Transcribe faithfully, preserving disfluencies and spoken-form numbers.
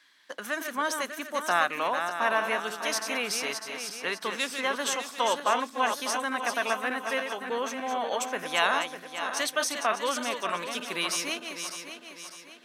Δεν θυμάστε τίποτα άλλο παρά διαδοχικές κρίσεις. Δηλαδή το δύο χιλιάδες οκτώ, πάνω που αρχίσατε να καταλαβαίνετε τον κόσμο ως παιδιά, ξέσπασε η παγκόσμια οικονομική κρίση